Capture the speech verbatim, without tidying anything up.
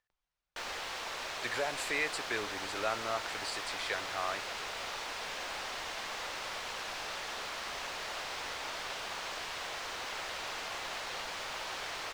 The Grand Theatre building is a landmark for the city of Shanghai.